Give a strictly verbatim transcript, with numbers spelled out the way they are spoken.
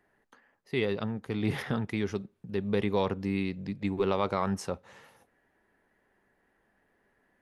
Sì, eh, anche lì, anche io ho dei bei ricordi di, di quella vacanza.